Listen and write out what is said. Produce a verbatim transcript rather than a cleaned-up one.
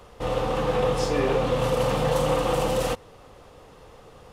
Let's see it.